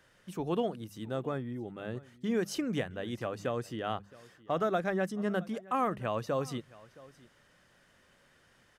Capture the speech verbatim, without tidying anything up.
艺术活动以及呢关于我们音乐庆典的一条消息啊。好的，来看一下今天的第二条消息。